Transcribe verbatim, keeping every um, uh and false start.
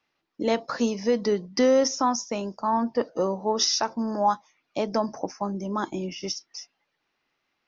Les priver de deux cent cinquante euros chaque mois est donc profondément injuste.